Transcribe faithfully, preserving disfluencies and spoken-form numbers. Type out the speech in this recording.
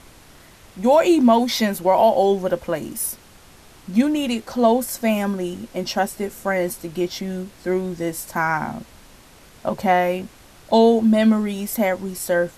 Your emotions were all over the place. You needed close family and trusted friends to get you through this time. Okay? Old memories had resurfaced.